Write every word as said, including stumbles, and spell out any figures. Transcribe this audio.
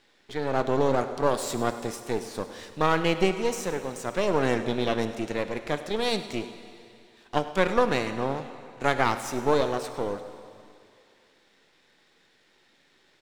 genera dolore al prossimo, a te stesso, ma ne devi essere consapevole nel duemilaventitré, perché altrimenti, o perlomeno, ragazzi, voi all'ascolto,